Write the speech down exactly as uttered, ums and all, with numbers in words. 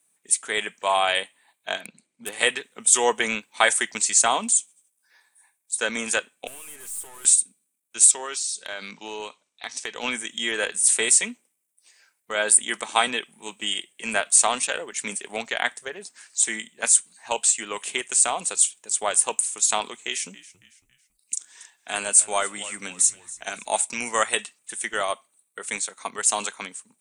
is created by um, the head absorbing high frequency sounds. So that means that only the source, the source um, will activate only the ear that it's facing, whereas the ear behind it will be in that sound shadow, which means it won't get activated. So that helps you locate the sounds. That's that's why it's helpful for sound location, and that's why we humans um, often move our head to figure out where things are com where sounds are coming from.